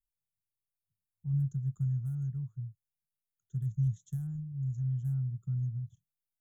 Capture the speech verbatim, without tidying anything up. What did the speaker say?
One to wykonywały ruchy, których nie chciałem i nie zamierzałem wykonywać.